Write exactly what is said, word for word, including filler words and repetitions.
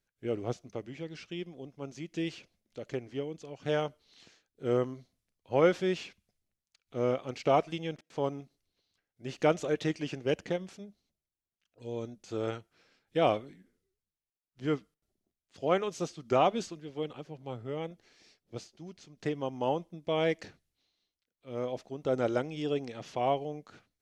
Ja, du hast ein paar Bücher geschrieben und man sieht dich, da kennen wir uns auch her, ähm, häufig äh, an Startlinien von nicht ganz alltäglichen Wettkämpfen. Und äh, ja, wir freuen uns, dass du da bist und wir wollen einfach mal hören, was du zum Thema Mountainbike äh, aufgrund deiner langjährigen Erfahrung